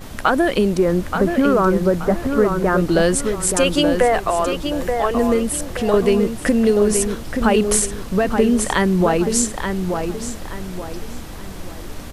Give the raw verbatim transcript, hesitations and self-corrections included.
Other Indians, the Hurons, were desperate gamblers, staking their all, ornaments, clothing, canoes, pipes, weapons and wives.